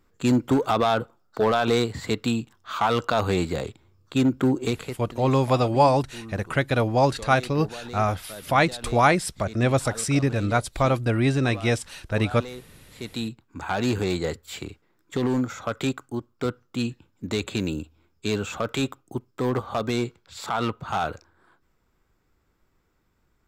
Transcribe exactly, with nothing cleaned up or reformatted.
কিন্তু আবার পোড়ালে সেটি হালকা হয়ে যায়। Fought all over the world, had a cricketer world title, uh, fight twice but never succeeded, and that's part of the reason I guess that he got সেটি ভারী হয়ে যাচ্ছে। চলুন সঠিক উত্তরটি দেখে নিই। এর সঠিক উত্তর হবে সালফার।